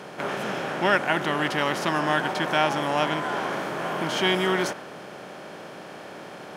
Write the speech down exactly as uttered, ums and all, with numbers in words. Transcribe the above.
We're at Outdoor Retailer Summer Market two thousand eleven, and Shane, you were just